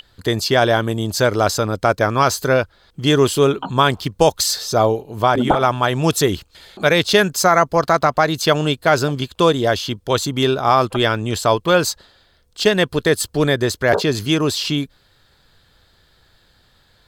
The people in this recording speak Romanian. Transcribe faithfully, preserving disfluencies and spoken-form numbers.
potențiale amenințări la sănătatea noastră, virusul monkeypox sau variola maimuței. Recent s-a raportat apariția unui caz în Victoria și posibil a altuia în New South Wales. Ce ne puteți spune despre acest virus și